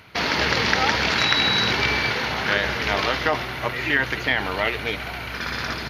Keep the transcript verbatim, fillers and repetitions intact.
Okay, now look up, up here at the camera, right at me.